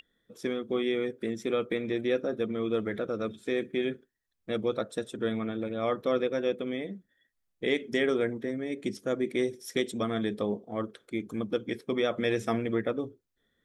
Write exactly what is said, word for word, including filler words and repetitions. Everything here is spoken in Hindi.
तब से मेरे को ये पेंसिल और पेन दे दिया था जब मैं उधर बैठा था, तब से फिर मैं बहुत अच्छे अच्छे ड्राइंग बनाने लगा। और तो और देखा जाए तो मैं एक डेढ़ घंटे में किसका भी के स्केच बना लेता हूँ। और तो कि, मतलब किसको भी आप मेरे सामने बैठा दो,